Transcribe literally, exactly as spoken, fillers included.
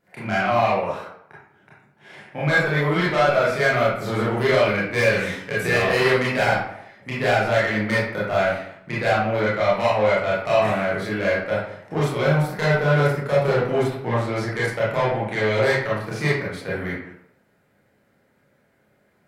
näin alla. Mun mielestä niinku ylipäätään olisi hienoa, että se olisi joku virallinen termi. Että se no. ei ole mitään, mitään säkelin mettä tai mitään muitakaan vahoja tai tahoja silleen, että puistolehmusta käytetään yleisesti katoja puistopuolella, se kestää kaupunkia ja leikkaamista ja siirtämistä hyvin.